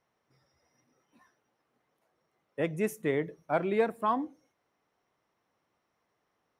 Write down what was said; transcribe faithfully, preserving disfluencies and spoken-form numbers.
existed earlier from